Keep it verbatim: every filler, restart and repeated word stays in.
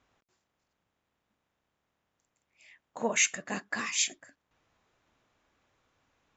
кошка какашек